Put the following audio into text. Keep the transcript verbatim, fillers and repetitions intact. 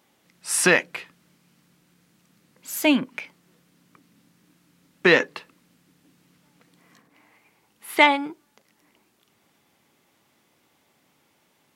Sick. Sink. Bit. 三